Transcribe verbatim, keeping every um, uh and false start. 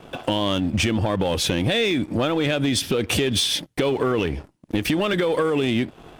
on Jim Harbaugh saying, hey, why don't we have these uh, kids go early? If you want to go early, you,